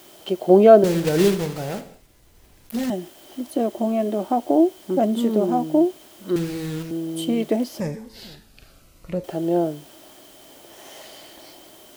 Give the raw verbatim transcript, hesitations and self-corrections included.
이렇게 공연을 열린 건가요? 네, 실제 공연도 하고 연주도 음. 하고 음. 지휘도 했어요. 그렇다면